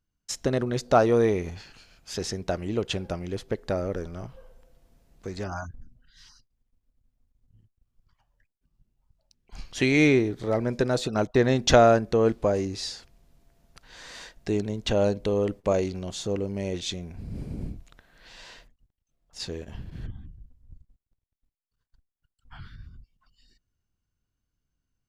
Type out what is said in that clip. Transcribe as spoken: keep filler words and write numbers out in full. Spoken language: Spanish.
es tener un estadio de sesenta mil, ochenta mil espectadores, ¿no? Pues ya. Sí, realmente Nacional tiene hinchada en todo el país. Tiene hinchada en todo el país, no solo en Medellín. Sí.